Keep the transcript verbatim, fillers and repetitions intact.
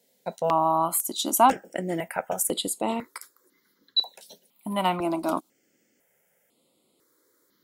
a couple stitches up and then a couple stitches back, and then I'm going to go